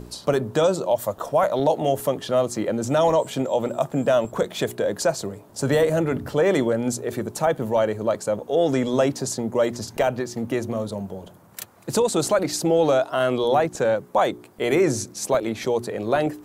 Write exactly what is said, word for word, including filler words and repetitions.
But it does offer quite a lot more functionality, and there's now an option of an up and down quick shifter accessory. So the eight hundred clearly wins if you're the type of rider who likes to have all the latest and greatest gadgets and gizmos on board. It's also a slightly smaller and lighter bike. It is slightly shorter in length,